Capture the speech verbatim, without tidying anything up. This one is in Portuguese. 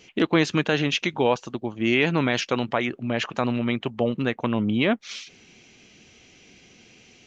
Eu conheço muita gente que gosta do governo. O México está num país, o México está num momento bom da economia.